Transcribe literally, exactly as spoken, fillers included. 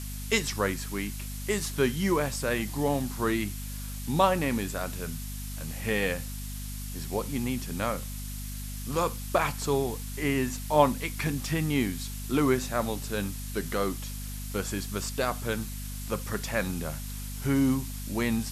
It's race week, it's the U S A Grand Prix. My name is Adam, and here is what you need to know. The battle is on, it continues. Lewis Hamilton, the GOAT, versus Verstappen, the Pretender. Who wins